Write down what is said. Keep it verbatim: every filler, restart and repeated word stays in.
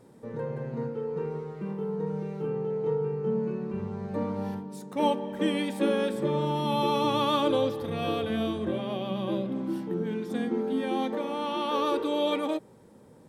Scocchi se solo strale aurato, quel s'empiagato